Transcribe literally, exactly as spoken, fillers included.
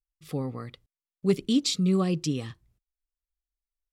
forward with each new idea.